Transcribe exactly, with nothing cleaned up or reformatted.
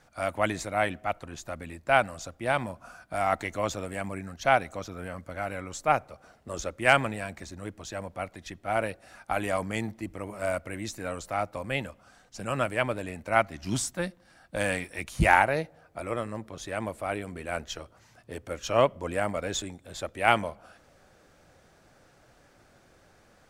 uh, quale sarà il patto di stabilità, non sappiamo uh, a che cosa dobbiamo rinunciare, cosa dobbiamo pagare allo Stato, non sappiamo neanche se noi possiamo partecipare agli aumenti pro, uh, previsti dallo Stato o meno. Se non abbiamo delle entrate giuste eh, e chiare, allora non possiamo fare un bilancio e perciò vogliamo adesso, in, sappiamo